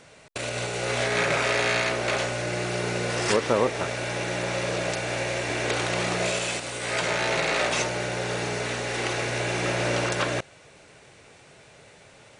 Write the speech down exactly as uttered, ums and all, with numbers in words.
Otra, otra.